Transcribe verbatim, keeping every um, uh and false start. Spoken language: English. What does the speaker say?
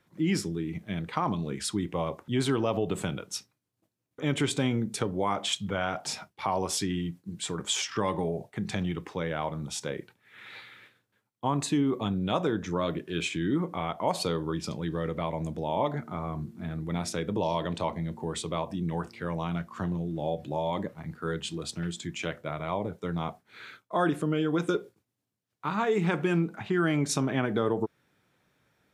easily and commonly sweep up user-level defendants. Interesting to watch that policy sort of struggle continue to play out in the state. On to another drug issue I also recently wrote about on the blog. Um, and when I say the blog, I'm talking, of course, about the North Carolina Criminal Law blog. I encourage listeners to check that out if they're not already familiar with it. I have been hearing some anecdotal